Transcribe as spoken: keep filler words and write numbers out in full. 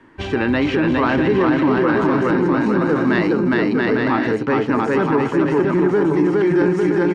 To the nation, May, May, May, participation of several university students.